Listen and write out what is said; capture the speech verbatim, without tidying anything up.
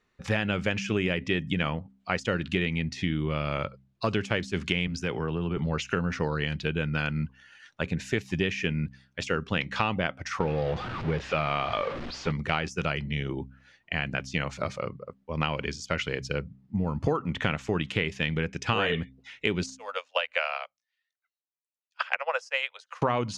then eventually I did, you know, I started getting into uh, other types of games that were a little bit more skirmish oriented. And then like in fifth edition, I started playing Combat Patrol with uh, some guys that I knew. And that's, you know, a, a, well, nowadays, especially, it's a more important kind of forty K thing. But at the time, right. It was sort of like a, I don't want to say it was crowd